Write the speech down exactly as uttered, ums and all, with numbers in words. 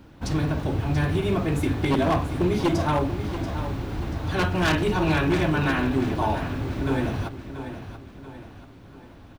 ใช่ไหมแต่ผมทำงานที่นี่มาเป็นสิบปีแล้วแบบคุณไม่คิดจะเอาพนักงานที่ทำงานด้วยกันมานานอยู่ต่อเลยเหรอครับ